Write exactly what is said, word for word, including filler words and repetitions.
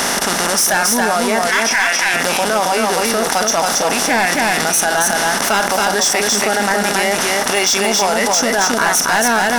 درست درمون رعایت نکردیم، به قول آقای دکتر قاچاقچوری کردیم، مثلا فرد با خودش فکر میکنه من دیگه رژیم وارد شدم، اصغرم